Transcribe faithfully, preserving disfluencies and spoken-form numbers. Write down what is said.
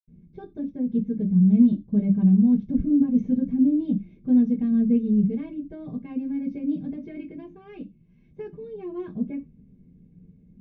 ちょっと一息つくために、これからもう一踏ん張りするために、この時間はぜひふらりとおかえりマルシェにお立ち寄りください。さあ、今夜はお客